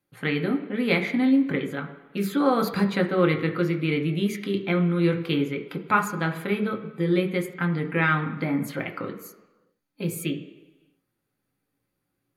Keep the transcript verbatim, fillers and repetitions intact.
Fredo riesce nell'impresa. Il suo spacciatore, per così dire, di dischi è un newyorkese che passa ad Alfredo The Latest Underground Dance Records. E sì,